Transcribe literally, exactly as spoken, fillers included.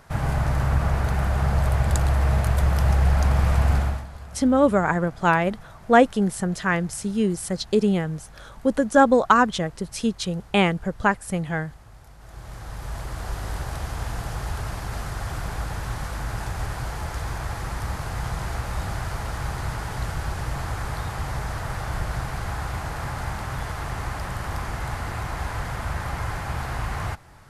To mover, I replied, liking sometimes to use such idioms, with the double object of teaching and perplexing her.